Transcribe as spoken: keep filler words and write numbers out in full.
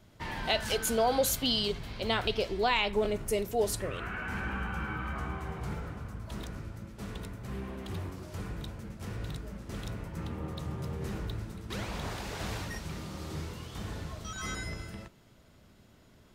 at its normal speed and not make it lag when it's in full screen.